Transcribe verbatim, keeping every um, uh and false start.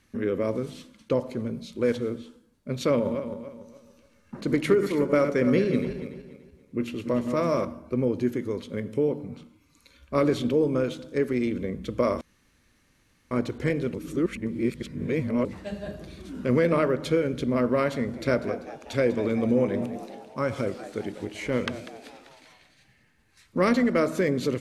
of others, documents, letters, and so on, to be truthful about their meaning, which was by far the more difficult and important. I listened almost every evening to Bach. I depended on me, and when I returned to my writing tablet table in the morning, I hoped that it would show. Writing about things that are